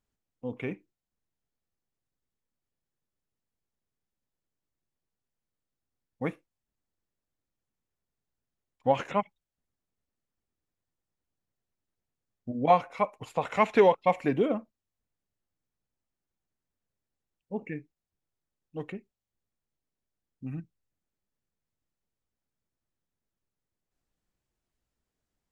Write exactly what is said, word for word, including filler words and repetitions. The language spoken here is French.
Ok. Oui. Warcraft. Warcraft. Starcraft et Warcraft, les deux, hein. Ok. Ok. Mhm.